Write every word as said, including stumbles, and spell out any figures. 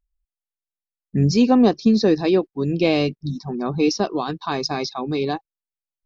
唔知今日天瑞體育館嘅兒童遊戲室玩派晒丑未呢